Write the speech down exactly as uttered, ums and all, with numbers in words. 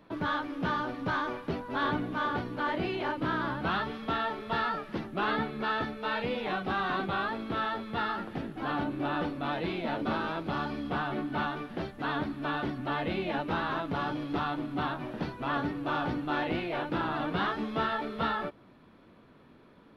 Mamma, Mamma Maria, Mamma, Mamma Maria, Mamma, Mamma Maria, Mamma, Mamma Maria, Mamma, Mamma Maria, Mamma.